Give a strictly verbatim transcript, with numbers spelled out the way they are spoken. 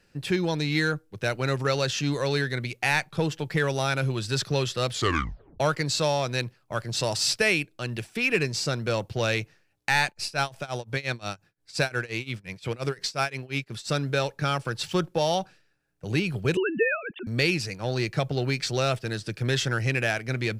and two on the year with that win over L S U earlier. Going to be at Coastal Carolina, who was this close to upsetting Arkansas, and then Arkansas State, undefeated in Sun Belt play, at South Alabama Saturday evening. So another exciting week of Sun Belt Conference football. The league whittling down. It's amazing. Only a couple of weeks left, and as the commissioner hinted at, it's going to be a